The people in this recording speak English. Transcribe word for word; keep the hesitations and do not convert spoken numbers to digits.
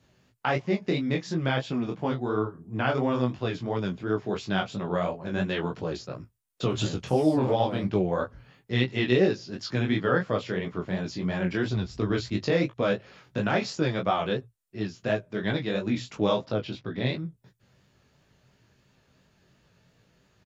I think they mix and match them to the point where neither one of them plays more than three or four snaps in a row, and then they replace them. So it's just a total revolving door. It It is. It's going to be very frustrating for fantasy managers, and it's the risk you take. But the nice thing about it is that they're going to get at least twelve touches per game.